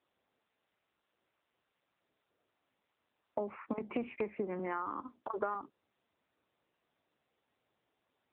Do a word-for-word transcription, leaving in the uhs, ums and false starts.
Of, müthiş bir film ya. O da